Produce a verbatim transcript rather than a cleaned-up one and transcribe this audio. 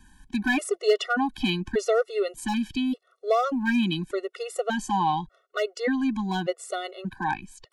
The grace of the eternal King preserve you in safety, long reigning for the peace of us all, my dearly beloved son in Christ.